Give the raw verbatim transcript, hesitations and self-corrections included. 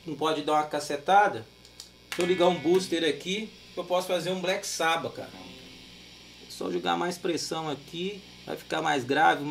Não pode dar uma cacetada? Deixa eu ligar um booster aqui, eu posso fazer um Black Sabbath, cara. Só jogar mais pressão aqui, vai ficar mais grave.